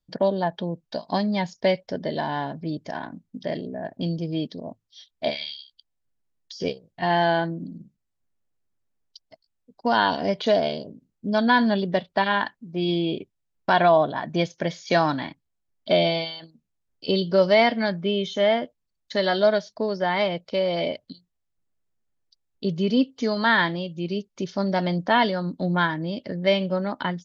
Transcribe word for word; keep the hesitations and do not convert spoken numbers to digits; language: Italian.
Controlla tutto, ogni aspetto della vita dell'individuo. E sì, ehm, qua, eh, cioè, non hanno libertà di parola, di espressione. Eh, il governo dice, cioè la loro scusa è che i diritti umani, i diritti fondamentali um- umani vengono al